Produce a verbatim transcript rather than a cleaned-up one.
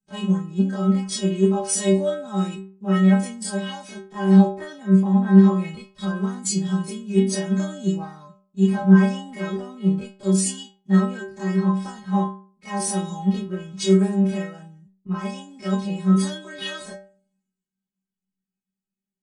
為文演講的除了博瑞光外，還有正在哈佛大學擔任訪問學人的台灣前行政院長高宜華，以及馬英九當年的導師紐約大學法學教授孔傑榮 Jerome Karen。馬英九其後參觀哈佛。